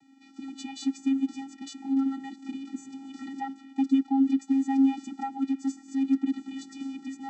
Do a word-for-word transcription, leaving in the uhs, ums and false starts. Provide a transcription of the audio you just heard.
Для учащихся Веденской школы номер три Звенигорода такие комплексные занятия проводятся с целью предупреждения безнадежности.